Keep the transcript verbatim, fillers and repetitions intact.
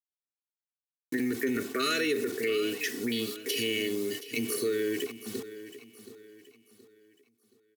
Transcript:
And within the body of the page, we can include